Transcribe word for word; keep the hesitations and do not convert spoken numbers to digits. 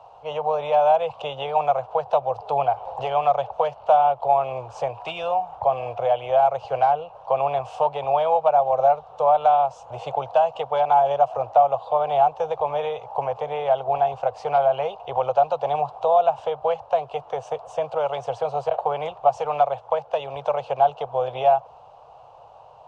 Lo que yo podría dar es que llegue una respuesta oportuna, llegue una respuesta con sentido, con realidad regional, con un enfoque nuevo para abordar todas las dificultades que puedan haber afrontado los jóvenes antes de comer, cometer alguna infracción a la ley, y por lo tanto tenemos toda la fe puesta en que este Centro de Reinserción Social Juvenil va a ser una respuesta y un hito regional que podría